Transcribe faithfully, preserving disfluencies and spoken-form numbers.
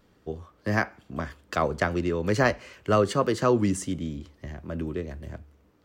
โอ้นะฮะมาเก่าจังวิดีโอไม่ใช่เราชอบไปเช่า วี ซี ดี นะฮะมาดูด้วยกันนะครับ